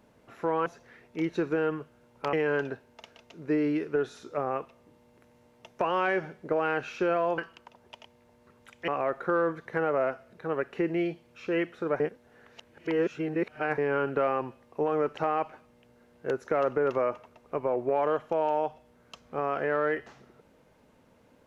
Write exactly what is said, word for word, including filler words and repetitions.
front, each of them, uh, and the there's uh, five glass shelves, uh, are curved, kind of a kind of a kidney shape, sort of a and um, along the top, it's got a bit of a of a waterfall uh, area.